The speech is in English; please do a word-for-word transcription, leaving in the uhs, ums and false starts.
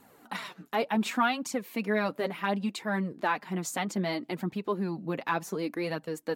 I, I'm trying to figure out then how do you turn that kind of sentiment, and from people who would absolutely agree that this, that